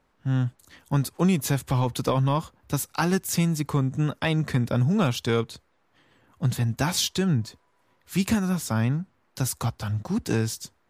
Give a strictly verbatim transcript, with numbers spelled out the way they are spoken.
Hm. Und UNICEF behauptet auch noch, dass alle zehn Sekunden ein Kind an Hunger stirbt. Und wenn das stimmt, wie kann das sein, dass Gott dann gut ist?